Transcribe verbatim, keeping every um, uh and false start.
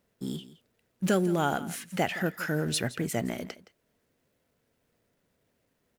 the love that her curves represented.